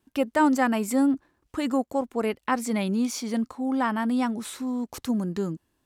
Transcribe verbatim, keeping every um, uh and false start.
गेटडाउन जानायजों फैगौ कर्प'रेट आर्जिनायनि सिजनखौ लानानै आं उसु खुथु मोनदों।